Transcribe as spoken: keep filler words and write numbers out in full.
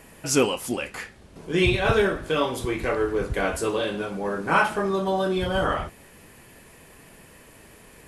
Godzilla flick. The other films we covered with Godzilla in them were not from the Millennium Era.